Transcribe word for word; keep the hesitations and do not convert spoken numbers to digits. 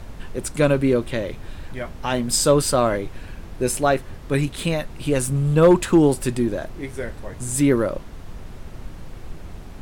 It's gonna be okay. Yeah. I'm so sorry. This life, but he can't. He has no tools to do that. Exactly. Zero.